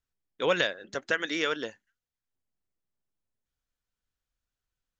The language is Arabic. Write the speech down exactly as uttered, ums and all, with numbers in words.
يا ولا انت بتعمل ايه يا ولا؟